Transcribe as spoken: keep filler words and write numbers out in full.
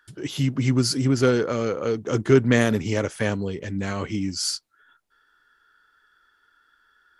he he was he was a, a a good man, and he had a family, and now he's